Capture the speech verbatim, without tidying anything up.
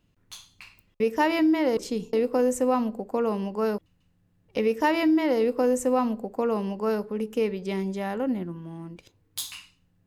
Ebika by'emmere ki ebikozesebwa mu kukola omugoye? Ebika by'emmere ebikozesebwa mu kukola omugoye kuliko ebijanjaalo ne lumonde.